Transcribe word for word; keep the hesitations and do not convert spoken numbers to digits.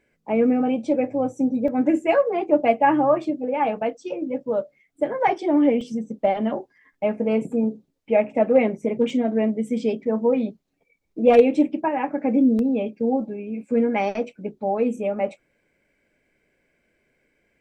Aí o meu marido chegou e falou assim, o que que aconteceu, né? Teu pé tá roxo. Eu falei, ah, eu bati. Ele falou, você não vai tirar um raio-x desse pé, não? Aí eu falei assim, pior que tá doendo. Se ele continuar doendo desse jeito, eu vou ir. E aí eu tive que parar com a academia e tudo. E fui no médico depois. E aí o médico